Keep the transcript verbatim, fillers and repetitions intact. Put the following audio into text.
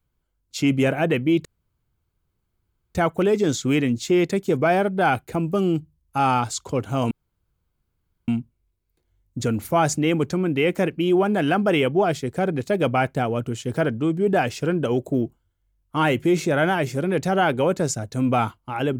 Cibiyar adabi ta kwalejin Sweden ce take bayar da kambun a Stockholm. Jon Foss ne mutumin da ya karɓi wannan lambar yabo a shekarar da ta gabata, wato shekarar dubu biyu da ashirin da uku. An haife shi ranar ashirin da tara ga watan Satumba a